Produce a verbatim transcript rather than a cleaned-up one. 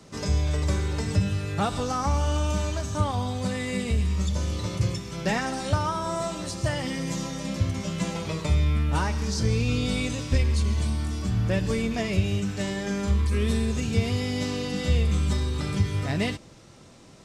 Up along the hallway, down along the stairs, I can see the picture that we made down through the years, and it